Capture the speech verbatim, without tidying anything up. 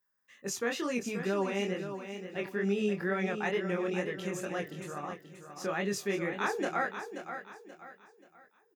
Especially if you go in and, like for me, growing up, I didn't know any other kids that liked to draw. So I just figured, I'm the art, I'm the art, I'm the art, I'm the art.